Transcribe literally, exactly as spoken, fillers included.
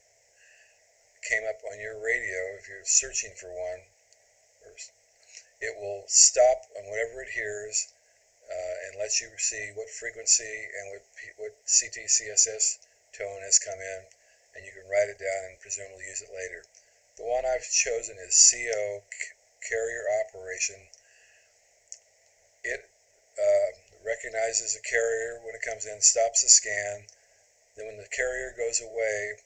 came up on your radio, if you're searching for one, it will stop on whatever it hears uh, and let you see what frequency and what, what C T C S S tone has come in, and you can write it down and presumably use it later. The one I've chosen is C O, Carrier Operation. It uh, recognizes a carrier when it comes in, stops the scan. Then when the carrier goes away,